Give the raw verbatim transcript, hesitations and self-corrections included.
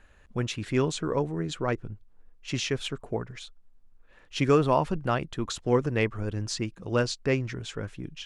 When she feels her ovaries ripen, she shifts her quarters. She goes off at night to explore the neighborhood and seek a less dangerous refuge.